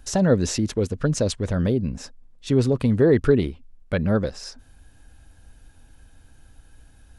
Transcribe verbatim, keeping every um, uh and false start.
Center of the seats was the princess with her maidens. She was looking very pretty, but nervous.